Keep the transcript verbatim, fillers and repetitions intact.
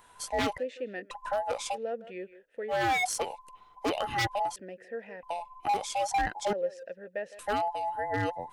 because she meant to prove that she loved you for your own sake, that your happiness makes her happy, and that she is not jealous of her best friend being her rival.